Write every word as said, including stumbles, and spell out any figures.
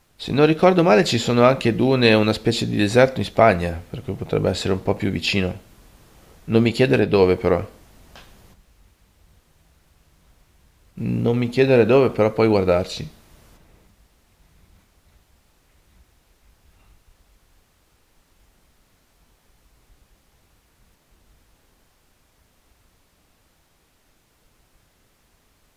Se non ricordo male ci sono anche dune e una specie di deserto in Spagna, per cui potrebbe essere un po' più vicino. Non mi chiedere dove però. Non mi chiedere dove, però puoi guardarci.